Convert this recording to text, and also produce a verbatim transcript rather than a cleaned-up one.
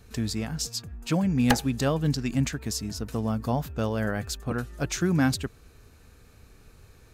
enthusiasts, join me as we delve into the intricacies of the La Golf Bel Air X-Putter, a true masterpiece